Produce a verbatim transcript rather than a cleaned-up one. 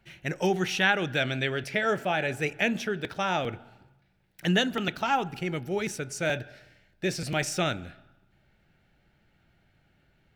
and overshadowed them, and they were terrified as they entered the cloud. And then from the cloud came a voice that said, "This is my son,